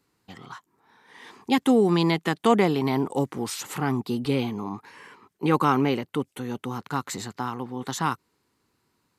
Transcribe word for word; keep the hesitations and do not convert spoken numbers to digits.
Ja tuumin, että todellinen opus Francigenum, joka on meille tuttu jo tuhatkaksisataaluvulta saakka,